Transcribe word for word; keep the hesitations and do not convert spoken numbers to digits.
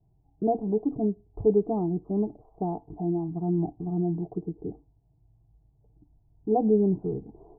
mettre beaucoup trop, trop de temps à répondre, ça, ça énerve vraiment, vraiment beaucoup tes clients. La deuxième chose,